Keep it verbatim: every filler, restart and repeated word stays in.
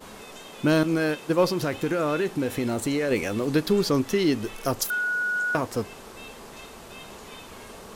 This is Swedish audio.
Men det var som sagt rörigt med finansieringen och det tog sån tid att, att